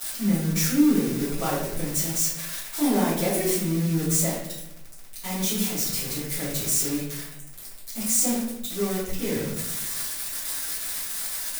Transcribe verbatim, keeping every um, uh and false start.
No, truly, replied the princess. I like everything you accept. And she hesitated courteously. Except your appearance.